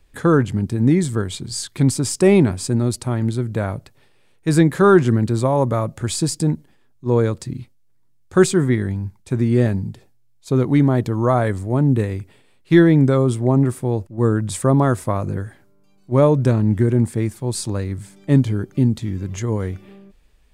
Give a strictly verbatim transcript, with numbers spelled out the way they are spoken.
encouragement in these verses can sustain us in those times of doubt. His encouragement is all about persistent loyalty, persevering to the end, so that we might arrive one day hearing those wonderful words from our Father, "Well done, good and faithful slave, enter into the joy